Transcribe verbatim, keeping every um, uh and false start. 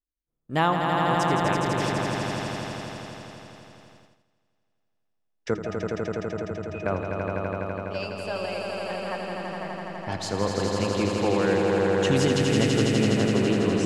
Now, now let's get back to the show. No, no, no. Absolutely. Thank you for choosing to connect with me. I believe it was